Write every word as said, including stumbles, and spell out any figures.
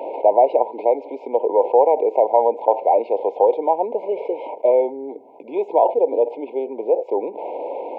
Da war ich auch ein kleines bisschen noch überfordert, deshalb haben wir uns darauf geeinigt, dass wir es heute machen. Das ist richtig. Ähm, dieses Mal auch wieder mit einer ziemlich wilden Besetzung.